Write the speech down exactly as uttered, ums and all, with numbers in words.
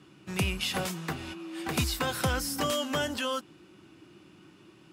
نیشم هیچ وقت از تو من جد